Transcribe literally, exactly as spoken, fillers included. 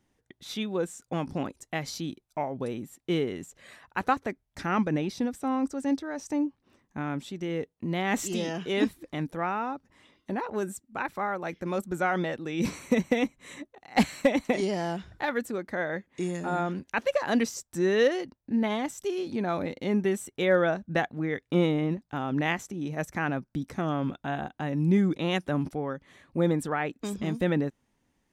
she was on point, as she always is. I thought the combination of songs was interesting. Um, she did Nasty, yeah. If, and Throb. And that was by far like the most bizarre medley yeah. ever to occur. Yeah. Um, I think I understood Nasty, you know, in, in this era that we're in. Um, Nasty has kind of become a, a new anthem for women's rights mm-hmm. and feminist